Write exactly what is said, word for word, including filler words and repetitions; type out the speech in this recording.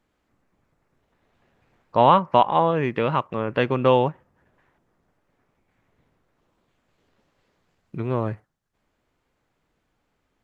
Có, võ thì tớ học ờ, taekwondo ấy. Đúng rồi.